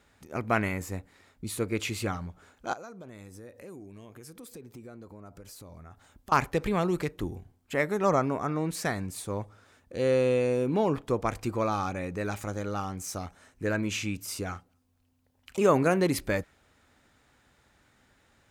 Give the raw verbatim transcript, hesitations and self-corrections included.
albanese, visto che ci siamo. La, l'albanese è uno che, se tu stai litigando con una persona, parte prima lui che tu. Cioè che loro hanno, hanno un senso eh, molto particolare della fratellanza, dell'amicizia. Io ho un grande rispetto.